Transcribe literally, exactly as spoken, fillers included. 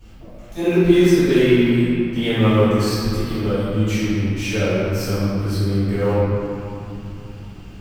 And it appears to be the M O of this particular YouTube show. It's um, presuming girl